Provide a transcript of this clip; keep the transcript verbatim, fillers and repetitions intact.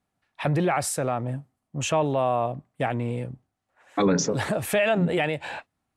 الحمد لله على السلامة، إن شاء الله يعني الله يسلمك. فعلا يعني